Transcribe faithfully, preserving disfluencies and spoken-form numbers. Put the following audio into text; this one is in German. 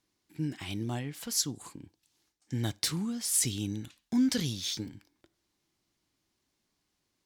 einmal versuchen. Natur sehen und riechen.